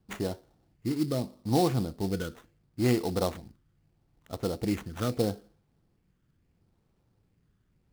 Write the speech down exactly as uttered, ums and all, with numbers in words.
je iba, môžeme povedať, jej obrazom. A teda prísne vzaté,